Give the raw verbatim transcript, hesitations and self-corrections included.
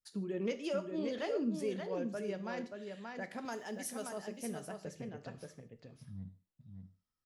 du denn? Wenn ihr irgendein Rennen sehen Rennen wollt, weil ihr meint, weil ihr meint, da kann man ein bisschen was aus erkennen, sagt das mir bitte.